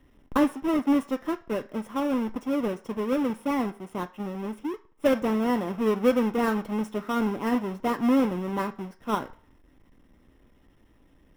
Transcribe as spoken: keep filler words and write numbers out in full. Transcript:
"I suppose Mister Cuthbert is hauling the potatoes to the Lily Sands this afternoon, is he?" said Diana, who had ridden down to Mister Harmon Andrews that morning in Matthew's cart.